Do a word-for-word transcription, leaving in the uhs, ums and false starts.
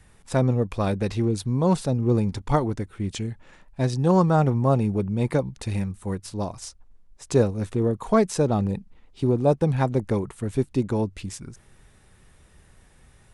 Simon replied that he was most unwilling to part with the creature, as no amount of money would make up to him for its loss. Still, if they were quite set on it, he would let them have the goat for fifty gold pieces.